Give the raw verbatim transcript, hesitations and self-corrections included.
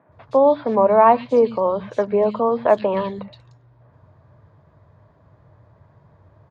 for motorized vehicles or vehicles are banned.